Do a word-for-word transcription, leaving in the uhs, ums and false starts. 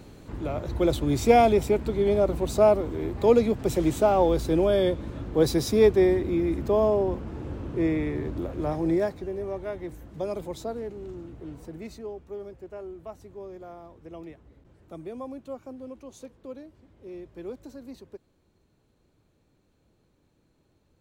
Las escuelas judiciales, ¿cierto?, que vienen a reforzar eh, todo el equipo especializado, ese nueve o ese siete y, y todas eh, la, las unidades que tenemos acá que van a reforzar el, el servicio propiamente tal básico de la, de la unidad. También vamos a ir trabajando en otros sectores, eh, pero este servicio...